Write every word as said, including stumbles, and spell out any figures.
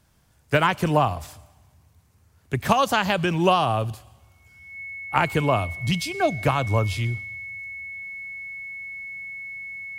then I can love. Because I have been loved, I can love. Did you know God loves you?